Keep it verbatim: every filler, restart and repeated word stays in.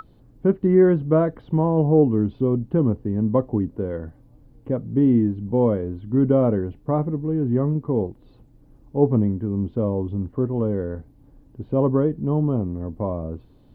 Fifty years back small holders sowed timothy and buckwheat there, kept bees, boys, grew daughters profitably as young colts, opening to themselves in fertile air. To celebrate, no men are paused.